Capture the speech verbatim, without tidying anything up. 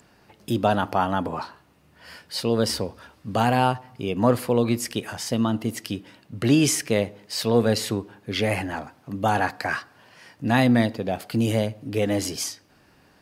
iba na Pána Boha. Sloveso bara je morfologicky a semanticky blízke slovesu žehnal, baraka. Najmä teda v knihe Genesis.